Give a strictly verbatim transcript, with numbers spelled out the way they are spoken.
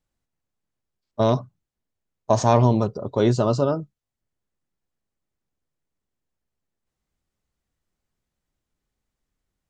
اه، اسعارهم بتبقى كويسه مثلا.